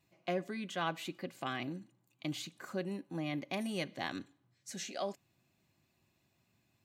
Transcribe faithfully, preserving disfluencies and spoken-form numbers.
every job she could find, and she couldn't land any of them. So she ultimately